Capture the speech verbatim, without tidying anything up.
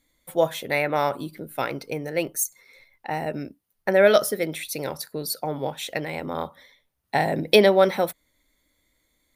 WASH and A M R you can find in the links. Um, and there are lots of interesting articles on WASH and A M R um, in a One Health